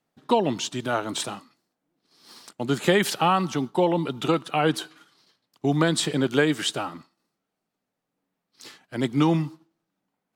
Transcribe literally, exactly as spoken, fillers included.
columns die daarin staan. Want het geeft aan, zo'n column, het drukt uit hoe mensen in het leven staan. En ik noem